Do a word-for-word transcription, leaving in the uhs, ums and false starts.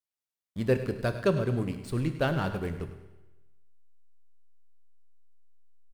இதற்குத் தக்க மறுமொழி சொல்லித்தான் ஆக வேண்டும்.